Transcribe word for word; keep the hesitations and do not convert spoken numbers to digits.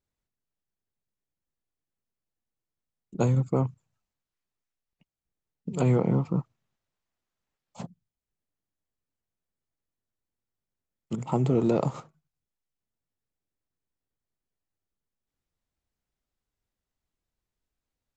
ايوه فاهم. ايوه ايوه فاهم. الحمد لله.